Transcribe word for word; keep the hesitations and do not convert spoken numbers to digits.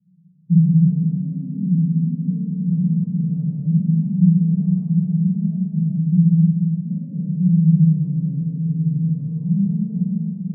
Básicamente el estilo de su cuerpo fue la técnica del reloj y las líneas en sus pies. De este estilo fue que se desarrolló la melodía.